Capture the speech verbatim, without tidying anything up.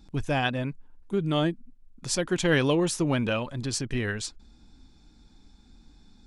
With that and "Good night," the secretary lowers the window and disappears.